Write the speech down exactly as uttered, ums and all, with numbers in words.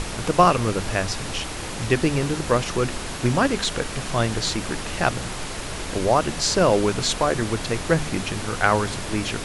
At the bottom of the passage, dipping into the brushwood, we might expect to find a secret cabin, a wadded cell where the spider would take refuge in her hours of leisure.